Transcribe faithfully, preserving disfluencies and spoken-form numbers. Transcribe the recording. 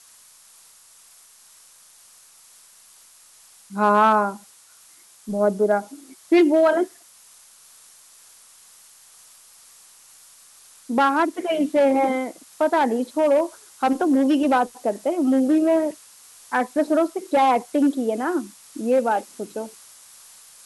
हाँ, बहुत बुरा। फिर वो वाला बाहर से कहीं से है, पता नहीं, छोड़ो। हम तो मूवी की बात करते हैं। मूवी में एक्ट्रेस ने उसने क्या एक्टिंग की है ना, ये बात सोचो।